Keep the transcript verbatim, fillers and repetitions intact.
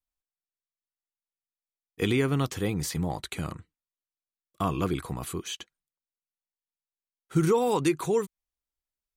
Eleverna trängs i matkön. Alla vill komma först. Hurra, det är korv!